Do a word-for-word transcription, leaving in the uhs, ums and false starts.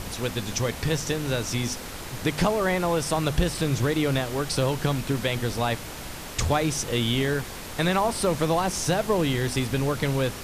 It's with the Detroit Pistons, as he's the color analyst on the Pistons radio network, so he'll come through Bankers Life twice a year. And then also for the last several years, he's been working with